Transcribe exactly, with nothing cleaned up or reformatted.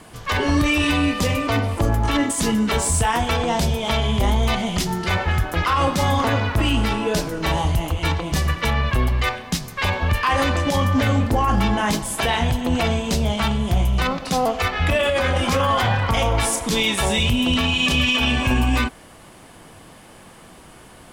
Leaving footprints in the sand. I wanna be your man. I don't want no one night stand. Girl, you're exquisite.